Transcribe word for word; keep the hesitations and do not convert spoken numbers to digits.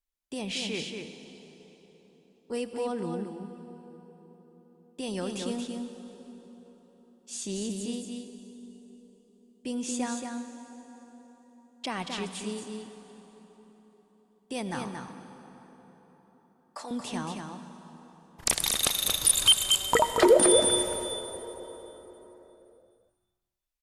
电视、微波炉、电油汀、洗衣机、冰箱、榨汁机、电脑、空调。